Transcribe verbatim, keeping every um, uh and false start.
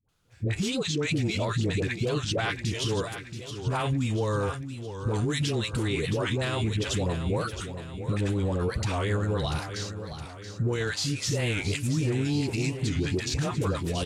He was making the argument that it goes back to sort of how we were originally created. Right now, we just want to work, and then we want to retire and relax. Whereas he's saying, if we lean into the discomfort of life,